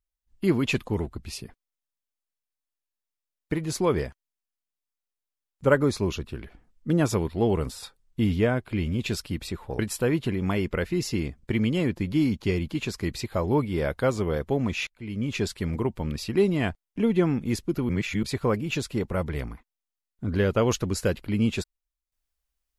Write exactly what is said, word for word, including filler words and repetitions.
и вычетку рукописи. Предисловие. Дорогой слушатель, меня зовут Лоуренс, и я клинический психолог. Представители моей профессии применяют идеи теоретической психологии, оказывая помощь клиническим группам населения, людям, испытывающим психологические проблемы. Для того, чтобы стать клиническим